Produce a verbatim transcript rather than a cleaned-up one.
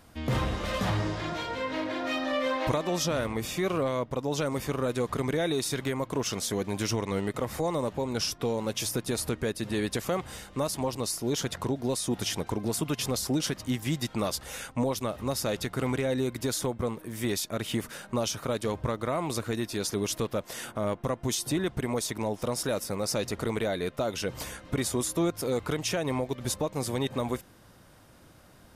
Продолжаем эфир. Продолжаем эфир радио Крым Реалии. Сергей Макрушин сегодня дежурный у микрофона. Напомню, что на частоте сто пять и девять эф эм нас можно слышать круглосуточно. Круглосуточно слышать и видеть нас можно на сайте Крым Реалии, где собран весь архив наших радиопрограмм. Заходите, если вы что-то э, пропустили. Прямой сигнал трансляции на сайте Крым Реалии также присутствует. Крымчане могут бесплатно звонить нам в эфир